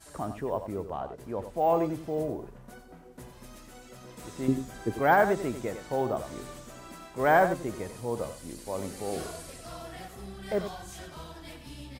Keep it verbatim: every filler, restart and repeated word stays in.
control of your body. You're falling forward. You see, the gravity gets hold of you. Gravity gets hold of you, falling forward. It,